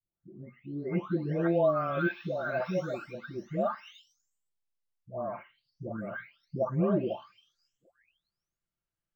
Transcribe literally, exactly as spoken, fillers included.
الاسم اللي هو لسه اعتزل التنفيذ صح؟ اه تمام. يحيى